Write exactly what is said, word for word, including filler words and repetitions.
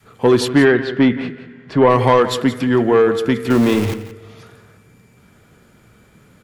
Holy Spirit, speak to our hearts, speak through your word, speak through me.